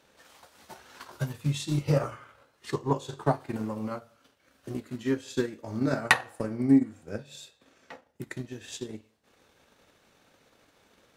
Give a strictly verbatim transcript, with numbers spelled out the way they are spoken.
And if you see here, it's got lots of cracking along there, and you can just see on there, if I move this, you can just see